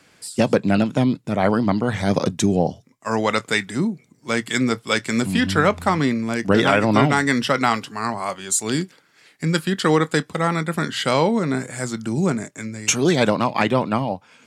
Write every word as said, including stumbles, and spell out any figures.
Yeah, but none of them that I remember have a dual. Or what if they do? Like in the like in the future, mm-hmm. upcoming, like right, not, I don't they're know. They're not getting shut down tomorrow, obviously. In the future, what if they put on a different show and it has a dual in it? And they truly, I don't know. I don't know.